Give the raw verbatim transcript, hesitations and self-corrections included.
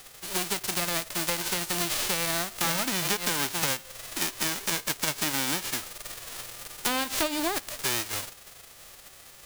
we get together at conventions and we share. So how do you get that respect if, if, if that's even an issue? Uh, so you work. There you go.